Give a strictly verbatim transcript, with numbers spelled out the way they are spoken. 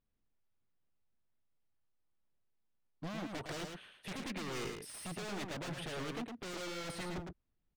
Mm, ok. Fíjate que sí tuve mi etapa de escuchar el Weeknd, pero siento